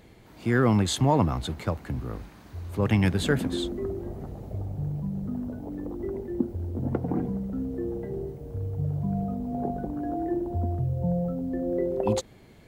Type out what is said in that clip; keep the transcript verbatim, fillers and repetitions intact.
Here, only small amounts of kelp can grow, floating near the surface.